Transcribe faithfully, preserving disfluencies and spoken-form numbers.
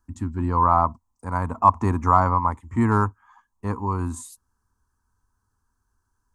YouTube video, Rob, and I had to update a drive on my computer. It was